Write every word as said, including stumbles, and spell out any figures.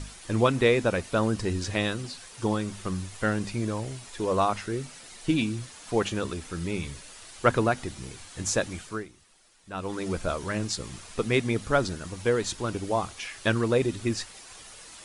And one day that I fell into his hands, going from Ferentino to Alatri, he, fortunately for me, recollected me and set me free, not only without ransom, but made me a present of a very splendid watch, and related his